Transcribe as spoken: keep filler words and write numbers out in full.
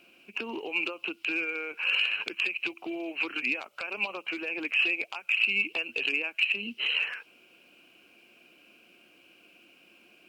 Omdat het, uh, het zegt ook over ja, karma, dat wil eigenlijk zeggen actie en reactie.